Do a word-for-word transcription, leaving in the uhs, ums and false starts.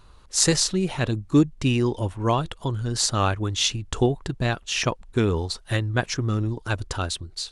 Cecily had a good deal of right on her side when she talked about shop girls and matrimonial advertisements.